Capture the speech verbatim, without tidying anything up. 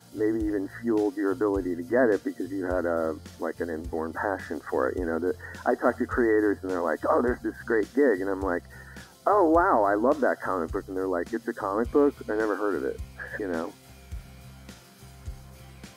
maybe even fueled your ability to get it because you had a like an inborn passion for it. You know, that I talk to creators and they're like, oh, there's this great gig, and I'm like, oh wow, I love that comic book, and they're like, it's a comic book? I never heard of it. You know.